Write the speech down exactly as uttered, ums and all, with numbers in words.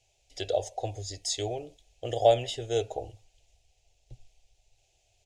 achtet auf Komposition und räumliche Wirkung.